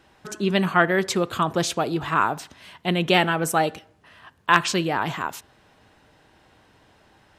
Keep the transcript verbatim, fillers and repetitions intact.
even harder to accomplish what you have. And again, I was like, actually, yeah, I have.